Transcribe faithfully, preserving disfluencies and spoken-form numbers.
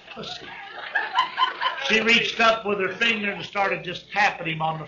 She reached up with her finger and started just tapping him on the